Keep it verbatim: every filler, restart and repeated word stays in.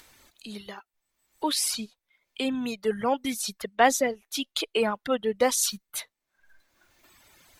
Il a aussi émis de l'andésite basaltique et un peu de dacite.